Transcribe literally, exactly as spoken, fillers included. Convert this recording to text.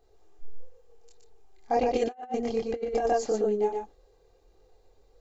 оригинальные клипы танцуй меня